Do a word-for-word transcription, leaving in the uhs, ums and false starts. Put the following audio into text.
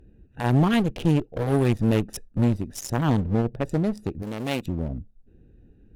A minor key always makes music sound more pessimistic than a major one.